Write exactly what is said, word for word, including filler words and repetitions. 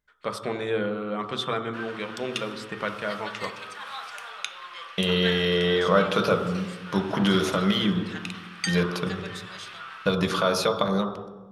parce qu'on est euh, un peu sur la même longueur d'onde là où c'était pas le cas avant, tu vois. Et ouais, toi, t'as beaucoup de familles où vous êtes, euh, t'as des frères et sœurs, par exemple?